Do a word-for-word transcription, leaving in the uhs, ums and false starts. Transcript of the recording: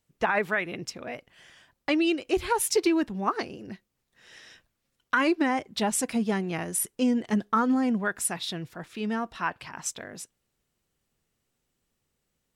dive right into it. I mean, it has to do with wine. I met Jessica Yanez in an online work session for female podcasters.